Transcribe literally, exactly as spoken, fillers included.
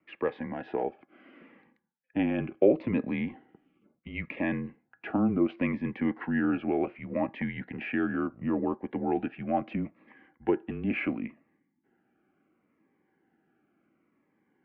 expressing myself. And ultimately, you can turn those things into a career as well if you want to. You can share your, your work with the world if you want to. But initially,